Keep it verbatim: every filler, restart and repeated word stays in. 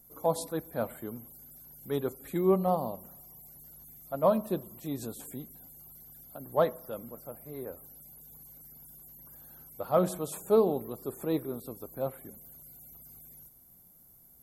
costly perfume made of pure nard, anointed Jesus' feet, and wiped them with her hair. The house was filled with the fragrance of the perfume.